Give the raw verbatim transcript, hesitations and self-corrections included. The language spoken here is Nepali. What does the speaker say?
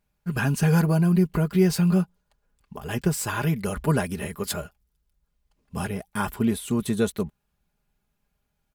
भान्साघर बनाउने प्रक्रियासँग मलाई त साह्रै डर पो लागिरहेको छ। भरे आफूले सोचेजस्तो